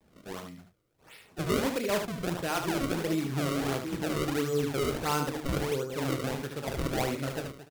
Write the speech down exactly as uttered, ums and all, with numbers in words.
Is there anybody else who's been savvy? Somebody who, you know, people who really focused on the people or some of the mentorship of the